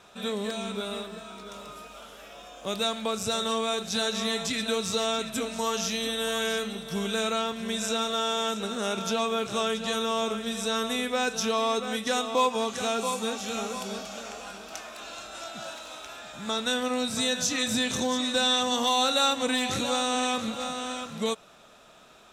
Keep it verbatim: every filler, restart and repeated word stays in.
دوندم آدم با زن و بچه‌ش یکی دو ساعت تو ماشینه، کولرم میزنن، هر جا بخوای کنار میزنی، بچه‌هات میگن بابا خسته شد. من امروز یه چیزی خوندم حالم ریختم.